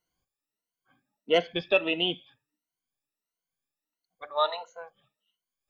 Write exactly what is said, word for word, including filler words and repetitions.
Yes, Mister Vineet. Good morning, sir.